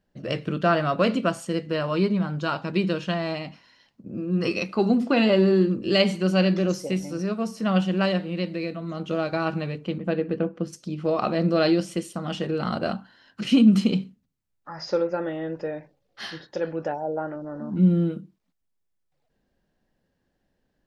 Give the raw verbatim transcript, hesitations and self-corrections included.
È brutale, ma poi ti passerebbe la voglia di mangiare, capito? Cioè, mh, e comunque l- l'esito sarebbe lo Sì. stesso. Se io fossi una macellaia finirebbe che non mangio la carne perché mi farebbe troppo schifo, avendola io stessa macellata. Quindi, Assolutamente. In tutte le budella, no, no, no. mm,